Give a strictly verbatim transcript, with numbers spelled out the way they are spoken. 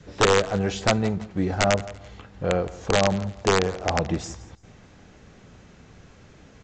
the understanding that we have uh, from the Ahadith.